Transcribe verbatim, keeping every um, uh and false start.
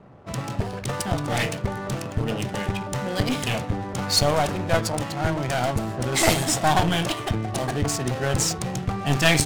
Oh, right. Really great. Really? Yeah. So I think that's all the time we have for this installment of Big City Grits. And thanks